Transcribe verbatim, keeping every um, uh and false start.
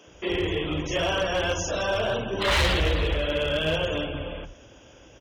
الجسد